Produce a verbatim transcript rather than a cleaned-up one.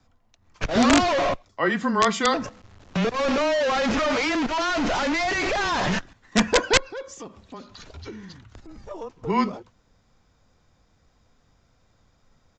Hello? Are you from Russia? No, no, I'm from England, America! So fun. Who?